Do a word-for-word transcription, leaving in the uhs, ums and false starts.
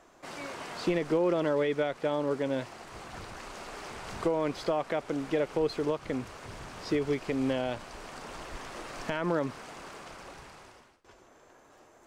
Seen a goat on our way back down. We're gonna go and stalk up and get a closer look and see if we can uh, hammer him.